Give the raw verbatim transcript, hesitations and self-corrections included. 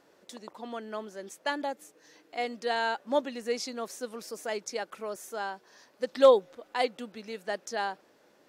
to the common norms and standards, and uh, mobilization of civil society across uh, the globe. I do believe that uh,